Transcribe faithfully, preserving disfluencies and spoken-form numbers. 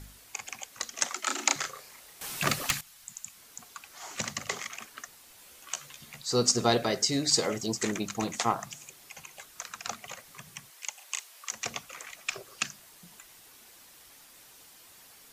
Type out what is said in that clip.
So let's divide it by two, so everything's going to be zero point five.